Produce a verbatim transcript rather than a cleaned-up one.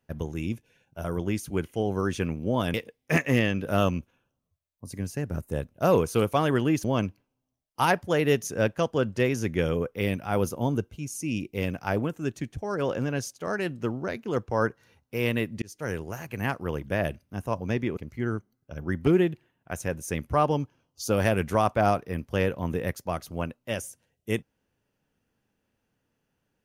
I believe, uh, released with full version one. And um, what's I going to say about that? Oh, so it finally released one. I played it a couple of days ago, and I was on the P C, and I went through the tutorial, and then I started the regular part, and it just started lagging out really bad. And I thought, well, maybe it was computer uh, rebooted. I had the same problem, so I had to drop out and play it on the Xbox One S. It